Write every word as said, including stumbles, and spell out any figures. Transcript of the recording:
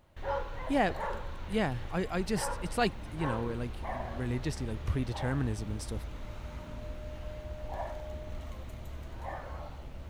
Yeah, yeah. I, I just it's like you know like religiously like predeterminism and stuff.